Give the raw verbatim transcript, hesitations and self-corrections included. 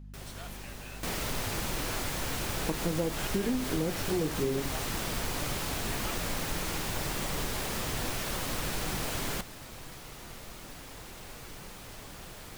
Показать фильм «Ночь в музее».